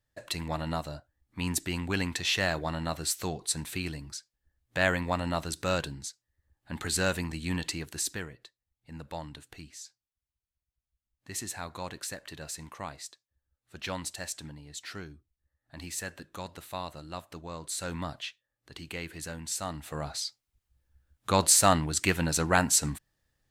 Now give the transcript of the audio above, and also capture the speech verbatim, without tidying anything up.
Accepting one another means being willing to share one another's thoughts and feelings, bearing one another's burdens, and preserving the unity of the Spirit in the bond of peace. This is how God accepted us in Christ, for John's testimony is true, and he said that God the Father loved the world so much that he gave his own Son for us. God's Son was given as a ransom.